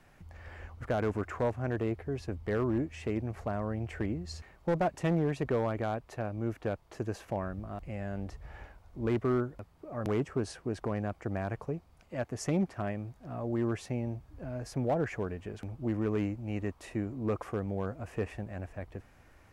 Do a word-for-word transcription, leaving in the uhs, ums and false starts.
We've got over twelve hundred acres of bare root, shade, and flowering trees. Well, about ten years ago I got uh, moved up to this farm uh, and labor, uh, our wage was, was going up dramatically. At the same time, uh, we were seeing uh, some water shortages. We really needed to look for a more efficient and effective